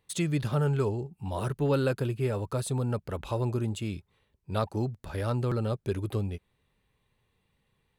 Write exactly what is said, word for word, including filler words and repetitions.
G S T విధానంలో మార్పు వల్ల కలిగే అవకాశమున్న ప్రభావం గురించి నాకు భయాందోళన పెరుగుతోంది.